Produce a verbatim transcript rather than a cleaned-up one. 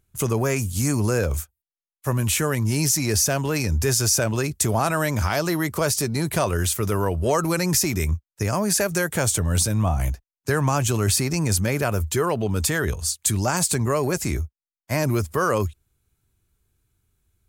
for the way you live. From ensuring easy assembly and disassembly to honoring highly requested new colors for their award-winning seating, they always have their customers in mind. Their modular seating is made out of durable materials to last and grow with you. And with Burrow,